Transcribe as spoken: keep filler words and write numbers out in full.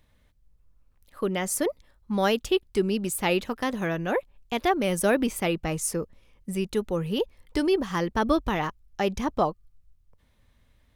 শুনাচোন মই ঠিক তুমি বিচাৰি থকা ধৰণৰ এটা মেজৰ বিচাৰি পাইছোঁ যিটো পঢ়ি তুমি ভাল পাব পাৰা। অধ্যাপক